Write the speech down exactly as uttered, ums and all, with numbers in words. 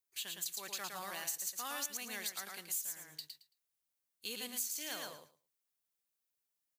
options for Travelers as far as wingers are concerned. Even still,